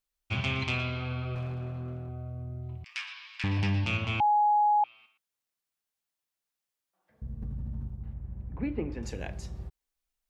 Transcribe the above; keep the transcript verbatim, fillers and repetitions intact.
Greetings, Internet.